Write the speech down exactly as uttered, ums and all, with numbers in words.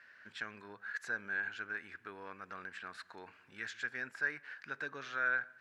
ciągu chcemy, żeby ich było na Dolnym Śląsku jeszcze więcej, dlatego że